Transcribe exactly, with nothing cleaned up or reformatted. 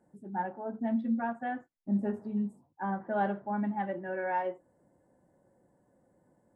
It's a medical exemption process. And so students uh, fill out a form and have it notarized